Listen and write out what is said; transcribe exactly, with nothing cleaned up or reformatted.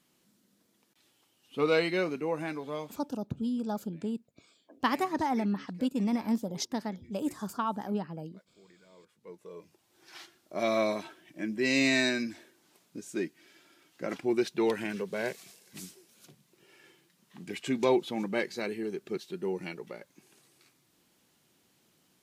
So there you go, the door handle's off. فترة طويلة في البيت. بعدها بقى لما حبيت ان انا انزل اشتغل لقيتها صعبة قوي عليا. Uh, and then let's see, got to pull this door handle back. There's two bolts on the back side of here that puts the door handle back.